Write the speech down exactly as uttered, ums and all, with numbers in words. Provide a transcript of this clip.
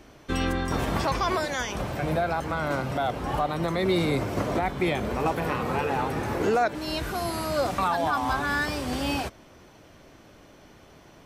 โชว์ข้อมือหน่อยอันนี้ได้รับมาแบบตอนนั้นยังไม่มีแลกเปลี่ยนแล้วเราไปหามาได้แล้วเลิศนี่คือฉันทำมาให้นี่